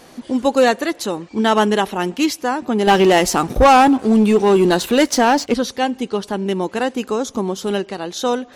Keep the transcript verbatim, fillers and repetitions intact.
Un poco de atrecho, una bandera franquista con el águila de San Juan, un yugo y unas flechas, esos cánticos tan democráticos como son el Cara al Sol,